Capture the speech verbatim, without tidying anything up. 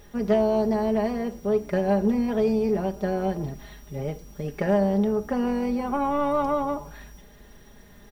Donne l'esprit que mûrit l'automne, l'esprit que nous cueillerons.